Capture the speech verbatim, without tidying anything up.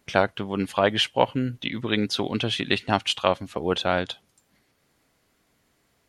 Angeklagte wurden freigesprochen, die übrigen zu unterschiedlichen Haftstrafen verurteilt.